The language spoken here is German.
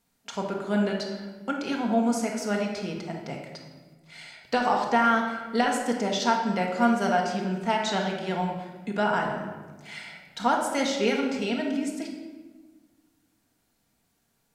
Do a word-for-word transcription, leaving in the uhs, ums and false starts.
Trupp gegründet und ihre Homosexualität entdeckt. Doch auch da lastet der Schatten der konservativen Thatcher-Regierung über allem. Trotz der schweren Themen ließ sich